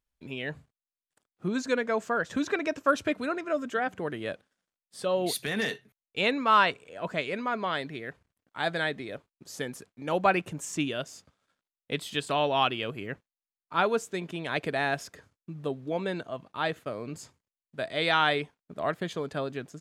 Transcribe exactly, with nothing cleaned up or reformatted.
here. Who's going to go first? Who's going to get the first pick? We don't even know the draft order yet. So spin it. In my okay, in my mind here, I have an idea. Since nobody can see us, it's just all audio here. I was thinking I could ask the woman of iPhones, the A I, the artificial intelligence